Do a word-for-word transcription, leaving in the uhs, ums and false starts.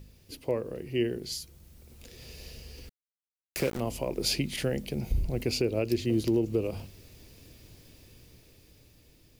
This part right here is cutting off all this heat shrink, and like I said, I just used a little bit of